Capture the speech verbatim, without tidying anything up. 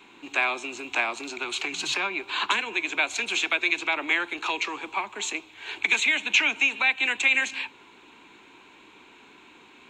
thousands and thousands of those things to sell you. I don't think it's about censorship. I think it's about American cultural hypocrisy. Because here's the truth. These black entertainers,